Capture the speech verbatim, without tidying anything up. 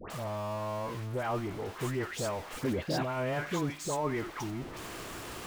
uh, valuable for yourself. For yourself. Now after we install your key,